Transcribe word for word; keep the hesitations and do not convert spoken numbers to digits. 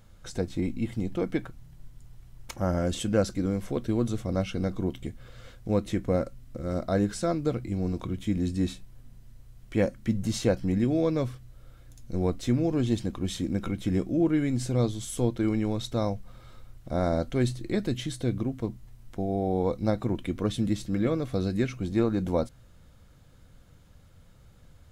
Кстати, ихний топик. А, сюда скидываем фото и отзыв о нашей накрутке. Вот, типа, Александр, ему накрутили здесь пятьдесят миллионов. Вот, Тимуру здесь накрути, накрутили уровень, сразу сотый у него стал. А, то есть, это чистая группа по накрутке. Просим десять миллионов, а задержку сделали двадцать.